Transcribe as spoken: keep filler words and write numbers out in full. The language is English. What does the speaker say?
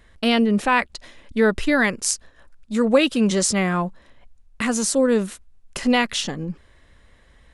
And in fact, your appearance, your waking just now, has a sort of connection.